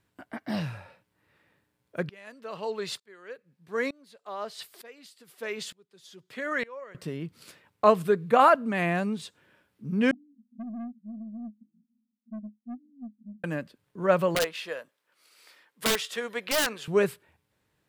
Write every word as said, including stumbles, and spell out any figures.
Again, the Holy Spirit brings us face to face with the superiority of the God-man's new revelation. Verse two begins with